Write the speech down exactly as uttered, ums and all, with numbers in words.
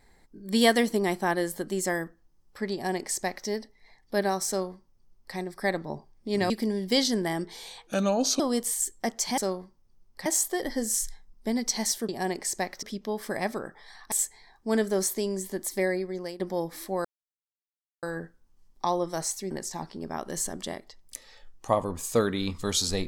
The other thing I thought is that these are pretty unexpected, but also kind of credible. You know, you can envision them. And also it's a test. So test that has been a test for unexpected people forever. It's one of those things that's very relatable for all of us through that's talking about this subject. Proverb thirty verses eight